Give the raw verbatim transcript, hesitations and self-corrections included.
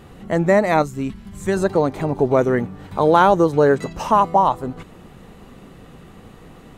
And then as the physical and chemical weathering allow those layers to pop off and